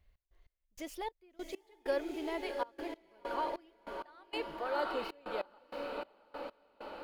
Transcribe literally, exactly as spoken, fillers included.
जिसलै तिरुची च गर्म दिनै दे आखर च बरखा होई तां में बड़ा खुश होई गेआ।